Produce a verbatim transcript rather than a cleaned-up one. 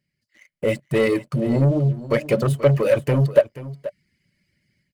Este, tú, pues, ¿qué otro superpoder te gusta?